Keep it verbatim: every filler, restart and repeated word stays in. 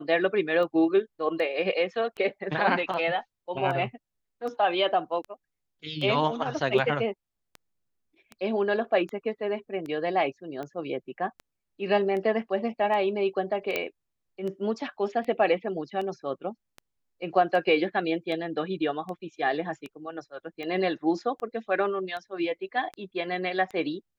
responderlo primero Google, ¿dónde es eso? ¿Qué, dónde queda? ¿Cómo es? Claro. No sabía tampoco. Es uno de los Idiomas, países claro. que es uno de los países que se desprendió de la ex Unión Soviética y realmente después de estar ahí me di cuenta que en muchas cosas se parece mucho a nosotros, en cuanto a que ellos también tienen dos idiomas oficiales, así como nosotros tienen el ruso porque fueron Unión Soviética y tienen el azerí